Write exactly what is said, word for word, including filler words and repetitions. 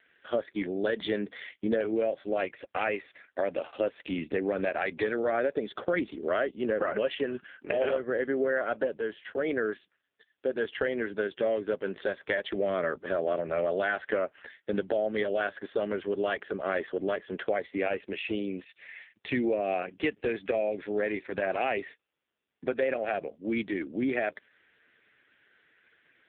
Husky legend. You know who else likes ice are the Huskies. They run that Iditarod. That thing's crazy, right? You know, right. mushing yeah. all over everywhere. I bet those trainers, bet those trainers, those dogs up in Saskatchewan or, hell, I don't know, Alaska, in the balmy Alaska summers would like some ice, would like some twice the ice machines to uh, get those dogs ready for that ice. But they don't have them. We do. We have